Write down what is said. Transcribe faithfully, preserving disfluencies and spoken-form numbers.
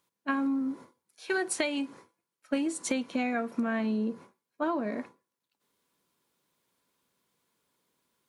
Um, he would say, please take care of my flower.